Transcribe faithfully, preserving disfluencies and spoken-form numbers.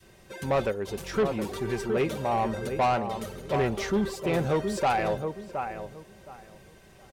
Mother is a tribute to his late mom, Bonnie, and in true Stanhope style.